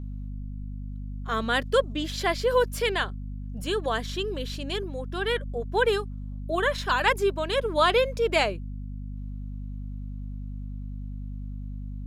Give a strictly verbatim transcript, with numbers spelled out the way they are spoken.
আমার তো বিশ্বাসই হচ্ছে না যে ওয়াশিং মেশিনের মোটরের ওপরেও ওরা সারা জীবনের ওয়ারেন্টি দেয়!